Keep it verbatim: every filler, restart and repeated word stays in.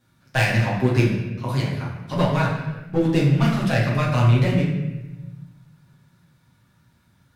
แต่ในของปูตินเขาขยายครับเขาบอกว่าปูตินไม่เข้าใจครับว่าตอนนี้ได้มี